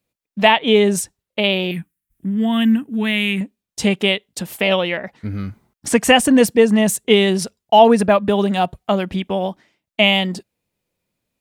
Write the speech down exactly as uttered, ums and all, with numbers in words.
that is a one-way ticket to failure. Mm-hmm. Success in this business is always about building up other people. And